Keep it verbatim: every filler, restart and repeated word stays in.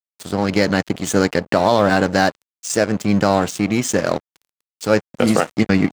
was only getting, I think he said, like a dollar out of that seventeen dollar C D sale. So I, he's, right. you know, you,